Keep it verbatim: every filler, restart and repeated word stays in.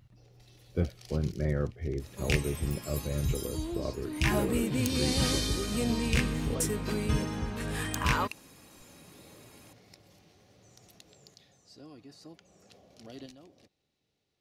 The Flint mayor pays television evangelist Robert I'll be the air you need to breathe. I'll so I guess I'll write a note.